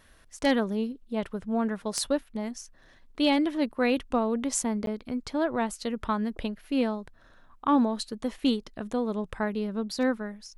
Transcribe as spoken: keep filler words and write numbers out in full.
Steadily, yet with wonderful swiftness, the end of the great bow descended until it rested upon the pink field, almost at the feet of the little party of observers.